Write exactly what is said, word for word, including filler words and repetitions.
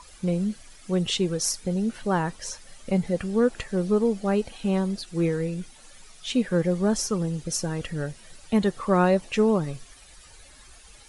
when she was spinning flax and had worked her little white hands weary, she heard a rustling beside her and a cry of joy.